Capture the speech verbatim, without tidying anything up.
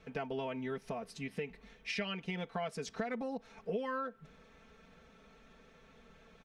down below on your thoughts. Do you think Sean came across as credible, or